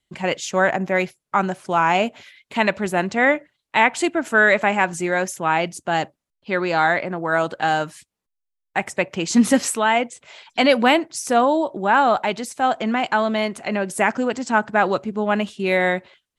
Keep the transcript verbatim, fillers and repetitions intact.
cut it short. I'm very on the fly kind of presenter. I actually prefer if I have zero slides, but here we are in a world of expectations of slides. And it went so well. I just felt in my element. I know exactly what to talk about, what people want to hear.